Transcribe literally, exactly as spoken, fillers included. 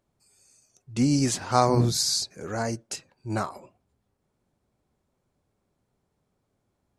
This house right now